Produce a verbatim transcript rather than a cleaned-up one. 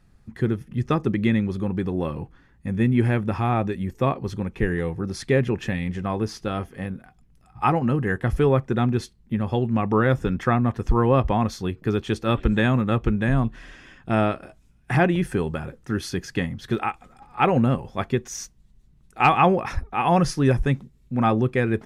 could have, you thought the beginning was going to be the low, and then you have the high that you thought was going to carry over, the schedule change and all this stuff. And I don't know, Derek, I feel like that I'm just, you know, holding my breath and trying not to throw up, honestly, because it's just up and down and up and down. Uh, how do you feel about it through six games? Because I, I don't know. Like it's, I, I, I honestly, I think when I look at it